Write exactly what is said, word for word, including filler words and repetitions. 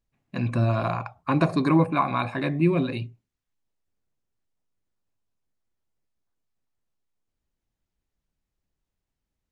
انت عندك تجربة في مع الحاجات دي ولا ايه؟